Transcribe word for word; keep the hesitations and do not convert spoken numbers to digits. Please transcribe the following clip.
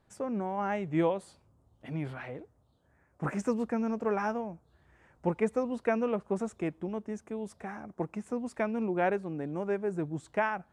¿Acaso no hay Dios en Israel? ¿Por qué estás buscando en otro lado? ¿Por qué estás buscando las cosas que tú no tienes que buscar? ¿Por qué estás buscando en lugares donde no debes de buscar?